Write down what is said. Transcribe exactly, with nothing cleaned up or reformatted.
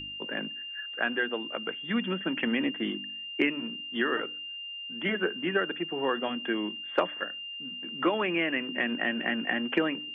in. And there's a, a huge Muslim community in Europe. These are, these are the people who are going to suffer. Going in and, and, and, and, and killing